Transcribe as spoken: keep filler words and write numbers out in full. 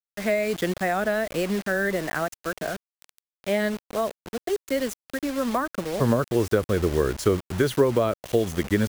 Jorge, Jun Toyota, Aiden Hurd, and Alex Berta. And, well, what they did is pretty remarkable. Remarkable is definitely the word. So this robot holds the Guinness